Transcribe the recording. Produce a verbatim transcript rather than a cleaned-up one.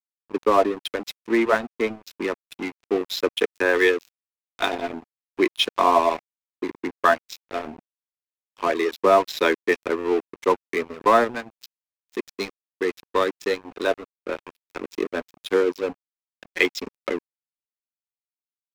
the Guardian twenty-three rankings. We have a few core subject areas um, which are we, we've ranked um, highly as well. So fifth overall for geography and the environment, sixteenth for creative writing, eleventh for hospitality, events and tourism, and eighteenth